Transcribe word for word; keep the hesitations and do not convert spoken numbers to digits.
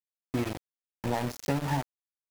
and I'm so happy